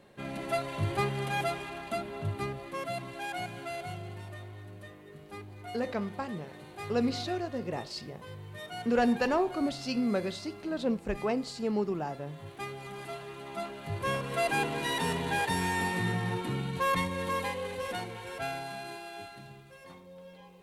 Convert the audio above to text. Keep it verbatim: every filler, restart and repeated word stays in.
La Campana, l'emissora de Gràcia. noranta-nou coma cinc megacicles en freqüència modulada.